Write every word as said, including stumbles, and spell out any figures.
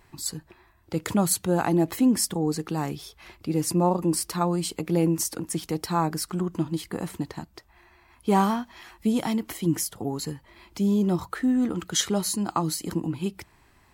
der Knospe einer Pfingstrose gleich, die des Morgens tauig erglänzt und sich der Tagesglut noch nicht geöffnet hat. Ja, wie eine Pfingstrose, die noch kühl und geschlossen aus ihrem umhegten